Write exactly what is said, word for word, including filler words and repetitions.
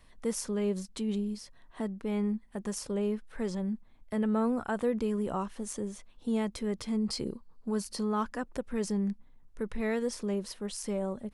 The slave's duties had been at the slave prison, and among other daily offices he had to attend to was to lock up the prison, prepare the slaves for sale, et